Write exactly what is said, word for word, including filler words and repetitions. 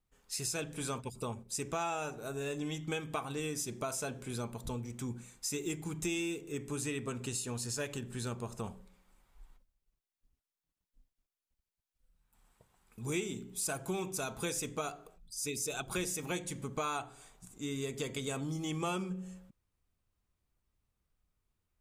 C'est ça le plus important. C'est pas, à la limite, même parler, c'est pas ça le plus important du tout. C'est écouter et poser les bonnes questions. C'est ça qui est le plus important. Oui, ça compte. Ça, Après, c'est pas, c'est, c'est, après, c'est vrai que tu peux pas, il y a, il y a un minimum.